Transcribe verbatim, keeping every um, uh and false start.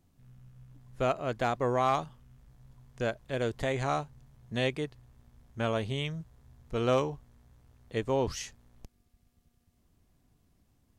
Va'adabara, the Eloteha, Neged, Melahim, Velo, Evosh.